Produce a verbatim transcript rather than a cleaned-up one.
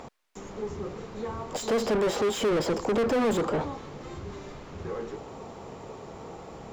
Что с тобой случилось? Откуда эта музыка?